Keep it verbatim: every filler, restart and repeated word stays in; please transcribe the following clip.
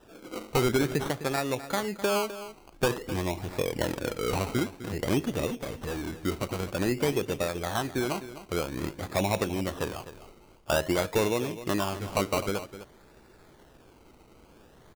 Porque con este castanal los cantos... Pues, no, no, eso, bueno, es así, lógicamente, claro, los perfectamente, que preparan las antes y demás, pero estamos aprendiendo a hacerla. Para tirar cordones no nos hace falta hacer